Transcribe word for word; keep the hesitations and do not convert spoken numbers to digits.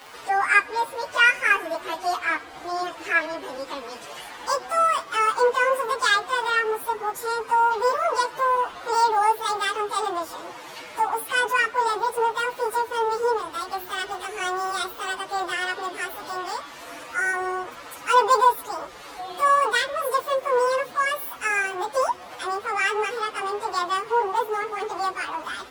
तो आपने इसमें क्या खास देखा कि आपने हामी भरी करनी? एक तो in terms of the character अगर आप मुझसे पूछें तो we don't get to play roles like that on television, तो उसका जो आपको लेवरेज मिलता है वो फीचर फिल्म में ही मिलता है कि इस तरह की कहानी या इस तरह का किरदार आप निभा सकेंगे ऑन अ बिगर स्क्रीन. तो that was different for me end of course the team, I mean Fawad, Mahira coming together, who does not want to be a part of that.